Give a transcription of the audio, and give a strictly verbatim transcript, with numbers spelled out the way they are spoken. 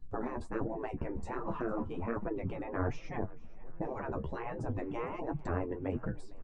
Perhaps that will make him tell how he happened to get in our ship and what are the plans of the gang of diamond makers.